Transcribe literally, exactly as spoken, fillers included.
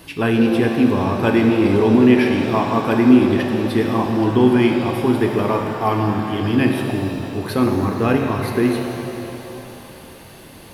La inițiativa Academiei Române și a Academiei de Științe a Moldovei a fost declarat anul Eminescu. Oxana Mardari, astăzi.